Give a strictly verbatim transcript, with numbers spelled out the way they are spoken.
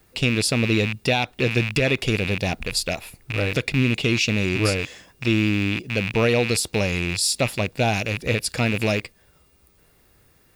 came to some of the adapt, uh, the dedicated adaptive stuff, right. the communication aids, right. the the braille displays, stuff like that. It, it's kind of like